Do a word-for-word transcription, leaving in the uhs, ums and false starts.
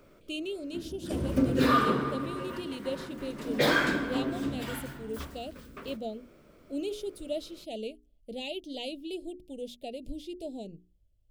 তিনি উনিশশো সাতাত্তর সালে কমিউনিটি লিডারশিপের জন্য রামন ম্যাগেসে পুরস্কার এবং উনিশশো চুরাশি সালে রাইট লাইভলিহুড পুরস্কারে ভূষিত হন।